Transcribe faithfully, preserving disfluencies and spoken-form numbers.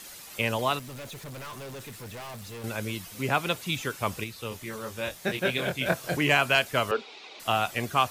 And a lot of the vets are coming out and they're looking for jobs. And I mean, we have enough t-shirt companies. So if you're a vet, taking a t-shirt, we have that covered. Uh, and cost